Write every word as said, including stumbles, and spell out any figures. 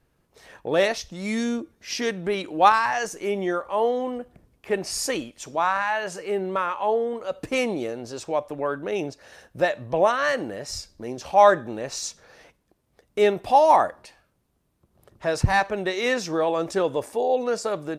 lest you should be wise in your own conceits, wise in my own opinions is what the word means, that blindness, means hardness, in part has happened to Israel until the fullness of the